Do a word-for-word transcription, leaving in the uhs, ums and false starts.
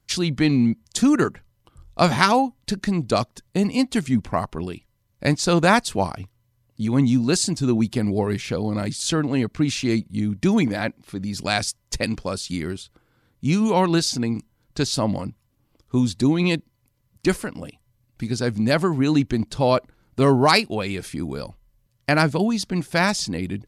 actually been tutored of how to conduct an interview properly. And so that's why you, when you listen to the Weekend Warrior Show, and I certainly appreciate you doing that for these last ten plus years, you are listening to someone who's doing it differently, because I've never really been taught the right way, if you will. And I've always been fascinated